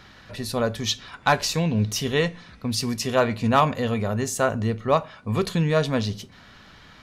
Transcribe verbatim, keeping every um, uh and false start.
Appuyez sur la touche action, donc tirer, comme si vous tirez avec une arme, et regardez, ça déploie votre nuage magique.